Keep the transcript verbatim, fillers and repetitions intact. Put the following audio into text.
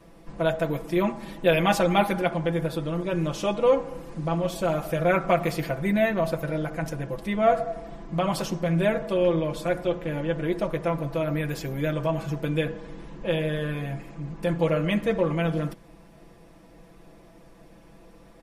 para esta cuestión, y además, al margen de las competencias autonómicas, nosotros vamos a cerrar parques y jardines, vamos a cerrar las canchas deportivas, vamos a suspender todos los actos que había previsto, aunque estaban con todas las medidas de seguridad, los vamos a suspender eh, temporalmente, por lo menos durante